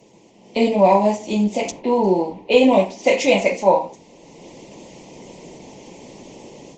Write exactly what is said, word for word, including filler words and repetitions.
Eh no, I was in sec two. Eh no, sec three and sec four.